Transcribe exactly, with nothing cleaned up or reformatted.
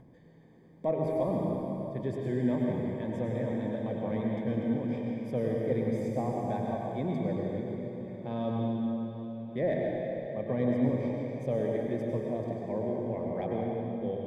But it was fun to just do nothing and zone out and let my brain turn to mush. So getting started back up into everything, um, yeah, my brain is mush. So if this podcast is horrible or I'm rabbling or